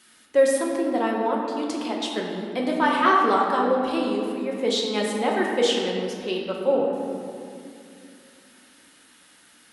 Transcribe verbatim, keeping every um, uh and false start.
There's something that I want you to catch for me, and if I have luck, I will pay you for your fishing as never fisherman was paid before.